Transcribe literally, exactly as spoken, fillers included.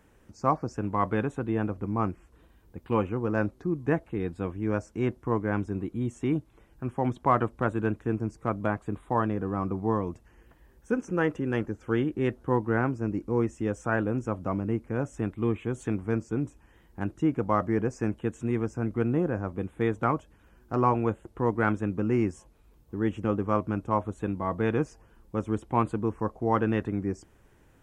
its office in Barbados at the end of the month. The closure will end two decades of U S aid programs in the E C and forms part of President Clinton's cutbacks in foreign aid around the world. Since nineteen ninety-three, aid programs in the O E C S islands of Dominica, Saint Lucia, Saint Vincent, Antigua, Barbuda, Saint Kitts, Nevis, and Grenada have been phased out, along with programs in Belize. The Regional Development Office in Barbados was responsible for coordinating this.